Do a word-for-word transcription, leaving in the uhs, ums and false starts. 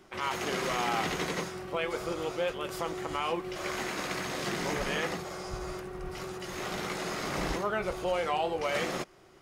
have to uh, play with it a little bit, let some come out, pull it in. And we're going to deploy it all the way.